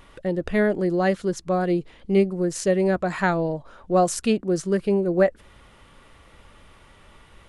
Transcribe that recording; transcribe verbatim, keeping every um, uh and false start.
and apparently lifeless body, Nig was setting up a howl, while Skeet was licking the wet